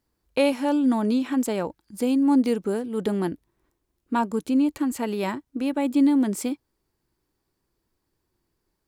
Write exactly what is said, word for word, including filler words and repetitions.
ऐह'ल न'नि हानजायाव जैन मन्दिरबो लुदोंमोन, मागुटीनि थानसालिया बेबायदिनो मोनसे।